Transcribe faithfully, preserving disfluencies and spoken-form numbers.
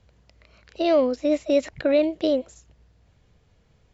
Ew, this is green beans.